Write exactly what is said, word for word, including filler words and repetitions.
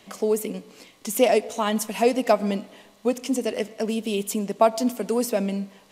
closing, to set out plans for how the Government would consider alleviating the burden for those women